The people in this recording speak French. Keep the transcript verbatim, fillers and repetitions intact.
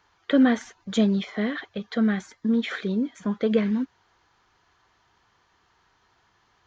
Thomas Jenifer et Thomas Mifflin sont également